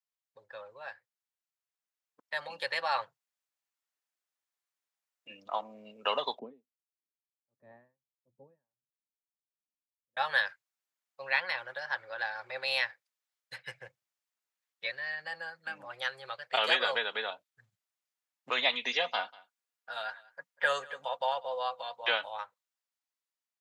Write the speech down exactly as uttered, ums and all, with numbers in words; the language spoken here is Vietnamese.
Buồn cười quá à. Em muốn chơi tiếp không? Ừ, ông đổ đó câu cuối. Ok, câu cuối. Đó nè, con rắn nào nó trở thành gọi là me me? Kiểu nó nó nó, nó bò nhanh nhưng mà cái tia chớp. Ờ bây giờ bây giờ bây giờ. Bơi nhanh như tia chớp hả? Ờ, trơn trơn bò bò bò bò bò bò.